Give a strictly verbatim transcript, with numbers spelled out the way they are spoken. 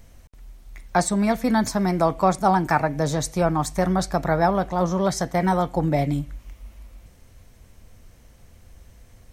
Assumir el finançament del cost de l'encàrrec de gestió en els termes que preveu la clàusula setena del conveni.